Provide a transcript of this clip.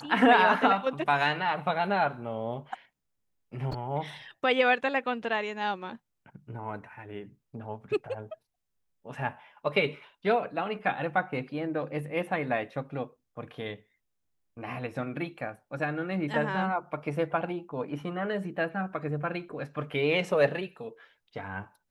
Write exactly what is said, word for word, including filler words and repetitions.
Sí, para llevarte la contra, Para ganar, para ganar, no. No, para llevarte la contraria nada más. no, dale, no, brutal. O sea, ok, yo la única arepa que defiendo es esa y la de choclo, porque, dale, son ricas. O sea, no necesitas Ajá. nada para que sepa rico. Y si no necesitas nada para que sepa rico, es porque eso es rico. Ya.